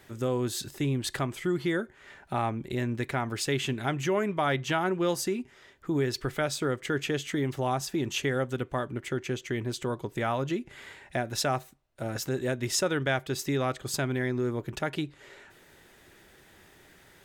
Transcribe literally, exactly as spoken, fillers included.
Those themes come through here um, in the conversation. I'm joined by John Wilsey, who is professor of church history and philosophy and chair of the Department of Church History and Historical Theology at the South uh, at the Southern Baptist Theological Seminary in Louisville, Kentucky.